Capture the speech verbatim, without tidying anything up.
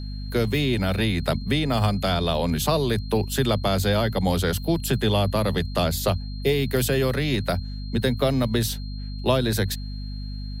viina riitä. Viinahan täällä on sallittu, sillä pääsee aikamoiseen skutsitilaa tarvittaessa. Eikö se jo riitä? Miten kannabis lailliseksi